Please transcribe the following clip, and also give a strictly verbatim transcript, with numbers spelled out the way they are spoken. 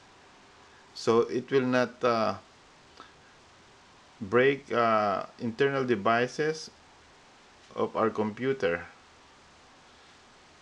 So it will not uh, break uh, internal devices of our computer.